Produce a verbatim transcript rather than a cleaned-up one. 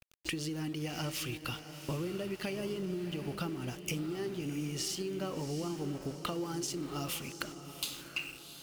Switzerland ya Africa olw'endabika yayo ennungi okukamala ennyanja eno yesinga obuwanvu mu kukka wansi mu Africa.